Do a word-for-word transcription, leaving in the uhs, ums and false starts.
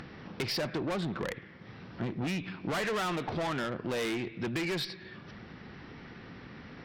except it wasn't great. Right? We, right around the corner lay the biggest